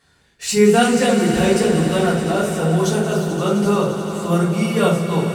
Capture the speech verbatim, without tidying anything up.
शेजारच्या मिठाईच्या दुकानातला समोशाचा सुगंध स्वर्गीय असतो.